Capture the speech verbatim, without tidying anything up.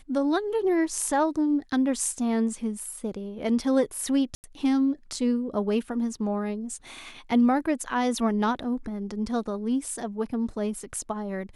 The Londoner seldom understands his city until it sweeps him, too, away from his moorings, and Margaret's eyes were not opened until the lease of Wickham Place expired,